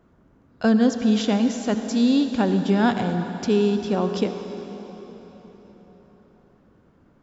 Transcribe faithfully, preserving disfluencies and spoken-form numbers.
Ernest P. Shanks, Siti Khalijah, and Tay Teow Kiat.